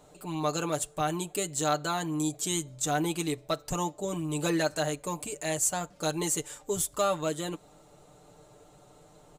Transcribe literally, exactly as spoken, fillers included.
एक मगरमच्छ पानी के ज़्यादा नीचे जाने के लिए पत्थरों को निगल जाता है, क्योंकि ऐसा करने से उसका वजन